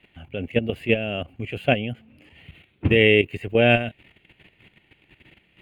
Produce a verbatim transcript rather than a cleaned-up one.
planteando hacía muchos años, de que se pueda